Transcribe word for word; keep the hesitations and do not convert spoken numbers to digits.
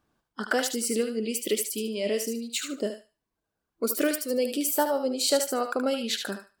А каждый зеленый лист растения разве не чудо? Устройство ноги самого несчастного комаришка.